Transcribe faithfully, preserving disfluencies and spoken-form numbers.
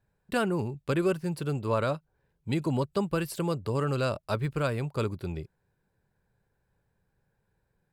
డేటాను పరివర్తించడం ద్వారా మీకు మొత్తం పరిశ్రమ ధోరణుల అభిప్రాయం కలుగుతుంది.